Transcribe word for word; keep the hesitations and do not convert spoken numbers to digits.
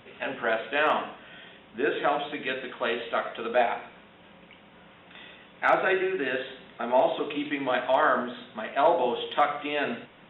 and press down. This helps to get the clay stuck to the back. As I do this, I'm also keeping my arms, my elbows tucked in